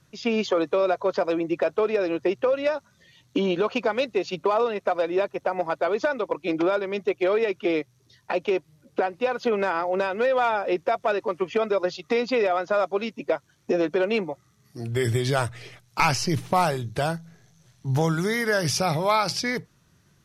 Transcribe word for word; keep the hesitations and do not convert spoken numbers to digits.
Sí, sobre todo las cosas reivindicatorias de nuestra historia y, lógicamente, situado en esta realidad que estamos atravesando, porque indudablemente que hoy hay que, hay que plantearse una, una nueva etapa de construcción de resistencia y de avanzada política desde el peronismo. Desde ya. Hace falta volver a esas bases